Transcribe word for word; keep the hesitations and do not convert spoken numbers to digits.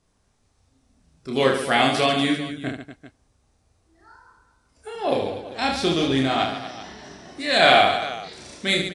The Lord frowns on you? No, absolutely not. Yeah. I mean,